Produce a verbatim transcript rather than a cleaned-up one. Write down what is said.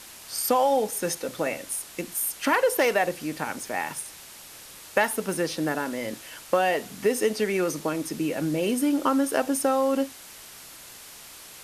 soul sister plants. It's try to say that a few times fast. That's the position that I'm in. But this interview is going to be amazing on this episode.